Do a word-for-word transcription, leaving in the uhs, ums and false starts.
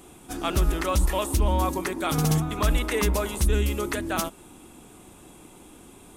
I know the rust small small, I go make am. The money day, but you say you no get am.